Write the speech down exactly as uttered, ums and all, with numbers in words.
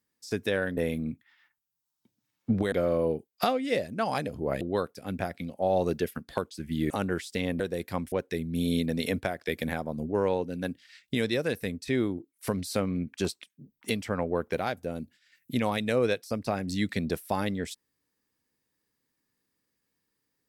sit there and where go, oh yeah, no, I know who I worked unpacking all the different parts of you, understand where they come from, what they mean, and the impact they can have on the world. And then, you know, the other thing too, from some just internal work that I've done, you know, I know that sometimes you can define your